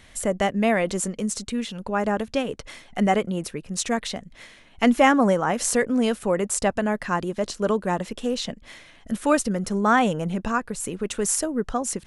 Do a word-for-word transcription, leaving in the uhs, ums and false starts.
said that marriage is an institution quite out of date and that it needs reconstruction. And family life certainly afforded Stepan Arkadyevitch little gratification and forced him into lying and hypocrisy, which was so repulsive